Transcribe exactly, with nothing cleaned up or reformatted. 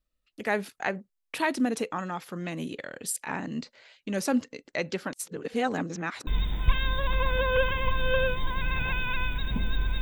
like I've I've tried to meditate on and off for many years, and you know, some at different